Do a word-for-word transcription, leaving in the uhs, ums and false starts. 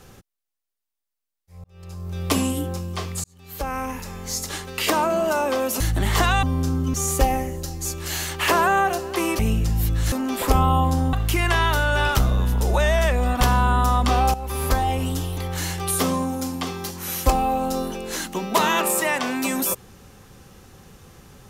Fast colors and how says how to be brave and prone. Can I love when I'm afraid to fall? But what's in you?